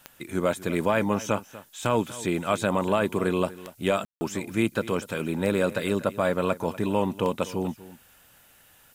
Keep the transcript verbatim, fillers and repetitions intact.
hyvästeli vaimonsa Southsean aseman laiturilla ja nousi viisitoista yli neljältä iltapäivällä kohti Lontoota suun.